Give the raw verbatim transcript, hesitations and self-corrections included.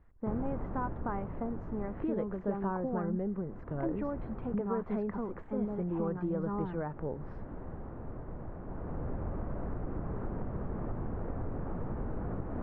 Then they had stopped by a fence near a field Felix, of young so far corn, as my remembrance goes, and George had taken never off his coat success in the ordeal of bitter apples.